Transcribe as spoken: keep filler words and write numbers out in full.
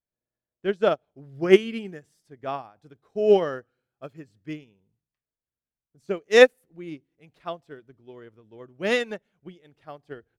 There's a weightiness to God, to the core of His being. And so if we encounter the glory of the Lord, when we encounter